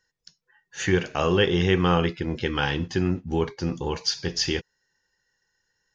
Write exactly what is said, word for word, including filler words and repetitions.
Für alle ehemaligen Gemeinden wurden Ortsbezirke